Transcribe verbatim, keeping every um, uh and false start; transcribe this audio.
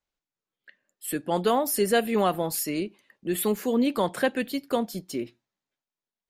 Cependant, ces avions avancés ne sont fournis qu'en très petite quantité.